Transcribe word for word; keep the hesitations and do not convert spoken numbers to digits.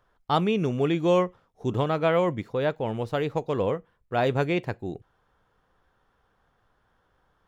আমি নুমলীগড় শোধনাগাৰৰ বিষয়া কৰ্মচাৰীসকলৰ প্ৰায়ভাগেই থাকো